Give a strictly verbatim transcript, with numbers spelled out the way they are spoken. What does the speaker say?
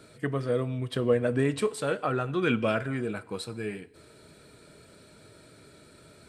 Que pasaron muchas vainas. De hecho, ¿sabes? Hablando del barrio y de las cosas de,